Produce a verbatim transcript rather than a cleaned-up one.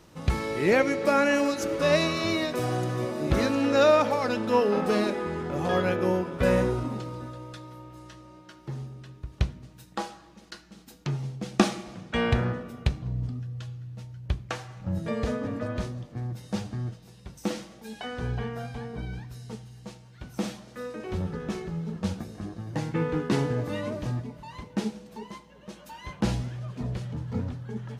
Everybody was playing in the heart of Gold Bend, the heart of Gold Bend.